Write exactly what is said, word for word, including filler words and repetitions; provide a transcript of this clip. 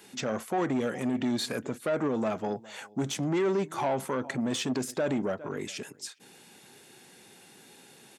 H R forty are introduced at the federal level, which merely call for a commission to study reparations.